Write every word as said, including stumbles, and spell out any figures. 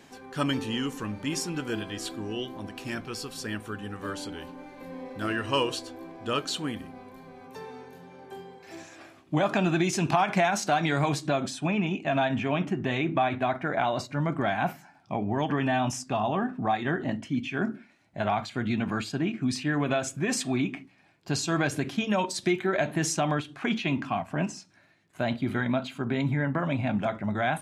Coming to you from Beeson Divinity School on the campus of Samford University. Now your host, Doug Sweeney. Welcome to the Beeson Podcast. I'm your host, Doug Sweeney, and I'm joined today by Doctor Alister McGrath, a world-renowned scholar, writer, and teacher at Oxford University, who's here with us this week to serve as the keynote speaker at this summer's preaching conference. Thank you very much for being here in Birmingham, Doctor McGrath.